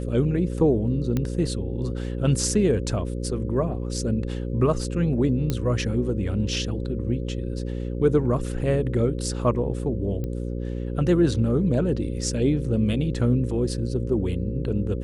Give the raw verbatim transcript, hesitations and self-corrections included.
only thorns and thistles, and sere tufts of grass, and blustering winds rush over the unsheltered reaches, where the rough-haired goats huddle for warmth, and there is no melody save the many-toned voices of the wind and the